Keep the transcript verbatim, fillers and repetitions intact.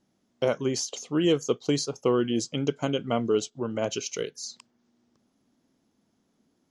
At least three of the police authority's independent members were magistrates.